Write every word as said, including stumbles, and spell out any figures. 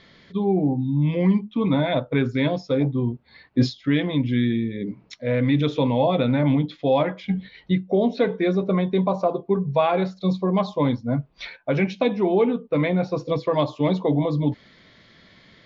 muito, né, a presença aí do streaming de é, mídia sonora, né, muito forte, e com certeza também tem passado por várias transformações, né? A gente está de olho também nessas transformações, com algumas mudanças